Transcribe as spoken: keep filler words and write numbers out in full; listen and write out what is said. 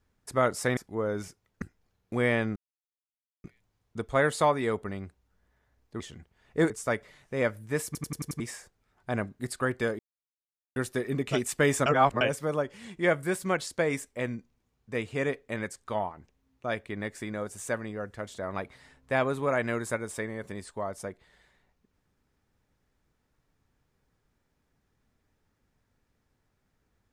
It's about saying was when the players saw the opening. It's like they have this space, and it's great to just to indicate space on golf course, but like you have this much space, and they hit it, and it's gone. Like, and next thing you know, it's a seventy-yard touchdown. Like that was what I noticed out of the Saint Anthony squad. It's like.